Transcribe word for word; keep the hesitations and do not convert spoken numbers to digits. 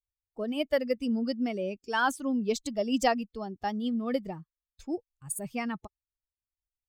ಕೊನೆ ತರಗತಿ ಮುಗಿದ್ಮೇಲೆ ಕ್ಲಾಸ್ ರೂಮ್ ಎಷ್ಟ್ ಗಲೀಜಾಗಿತ್ತು ಅಂತ ನೀವ್ ನೋಡಿದ್ರಾ? ಥು, ಅಸಹ್ಯನಪ!